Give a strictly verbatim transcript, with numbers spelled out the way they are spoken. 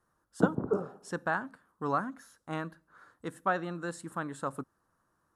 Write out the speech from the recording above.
So, sit back, relax, and if by the end of this you find yourself a